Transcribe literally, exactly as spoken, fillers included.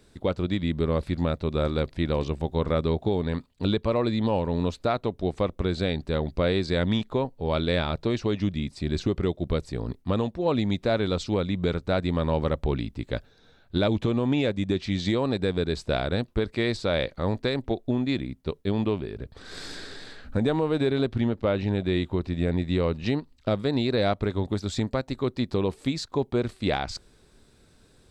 Il quattro di Libero ha firmato dal filosofo Corrado Ocone. Le parole di Moro: uno Stato può far presente a un paese amico o alleato i suoi giudizi, le sue preoccupazioni, ma non può limitare la sua libertà di manovra politica. L'autonomia di decisione deve restare perché essa è a un tempo un diritto e un dovere. Andiamo a vedere le prime pagine dei quotidiani di oggi. Avvenire apre con questo simpatico titolo: Fisco per fiaschi.